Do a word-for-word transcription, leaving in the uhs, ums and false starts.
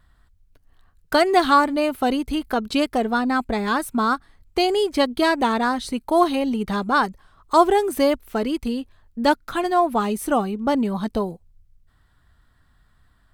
કંદહારને ફરીથી કબજે કરવાના પ્રયાસમાં તેની જગ્યા દારા શિકોહે લીધા બાદ ઔરંગઝેબ ફરીથી દખ્ખણનો વાઇસરોય બન્યો હતો.